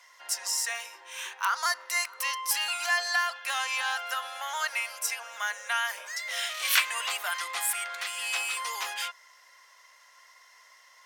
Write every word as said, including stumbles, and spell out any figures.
to say I'm addicted to your love, girl. You're the morning to my night. If you no leave, I no go fit leave. Oh.